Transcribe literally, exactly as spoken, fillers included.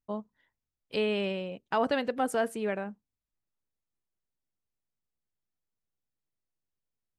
Eh, a vos también te pasó así, ¿verdad?